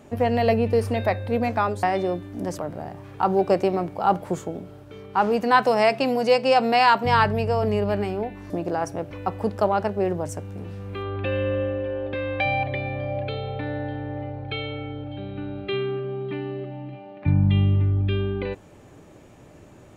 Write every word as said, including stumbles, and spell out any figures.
फिरने लगी तो इसने फैक्ट्री में काम किया जो दस पड़ रहा है। अब वो कहती है मैं अब खुश हूँ। अब इतना तो है कि मुझे कि अब मैं अपने आदमी को निर्भर नहीं हूँ। अपनी क्लास में अब खुद कमा कर पेट भर सकती हूँ।